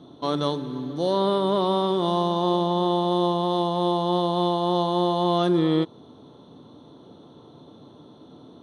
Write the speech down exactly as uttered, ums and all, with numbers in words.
ولا الضالين